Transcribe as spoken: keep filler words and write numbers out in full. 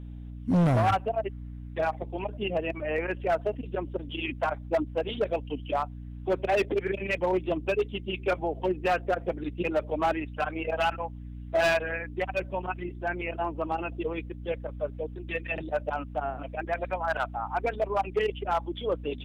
کەواتە حکوومەتی هەرێم ئێوە سیاسەتی جەمسەرگیری تاکسجەمسەری لەگەڵ تورکیا کۆتایی پێبرێنێ بەهۆی جەمسەرێکی دیکە بۆ خۆی زیادتر کە بریتیە لە کۆماری ئیسلامی ئێران و دیارە کۆماری ئیسلامی ئێران زەمانەتی ئەوەی کرد پێ کە سەرکەوتن بێنێ لە دانستانەکان لەگەڵ عێراقا ئەگەر لە ڕوانگەیەکی ئابووری وەسەیەکی